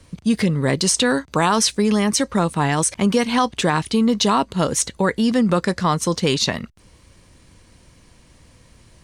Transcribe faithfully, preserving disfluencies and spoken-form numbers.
You can register, browse freelancer profiles, and get help drafting a job post or even book a consultation.